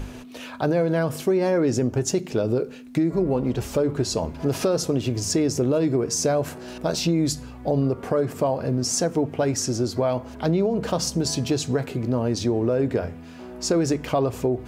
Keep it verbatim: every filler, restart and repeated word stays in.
And there are now three areas in particular that Google want you to focus on. And the first one, as you can see, is the logo itself. That's used on the profile in several places as well. And you want customers to just recognize your logo. So is it colourful?